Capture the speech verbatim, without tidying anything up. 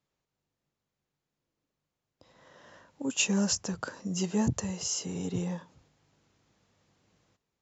участок девятая серия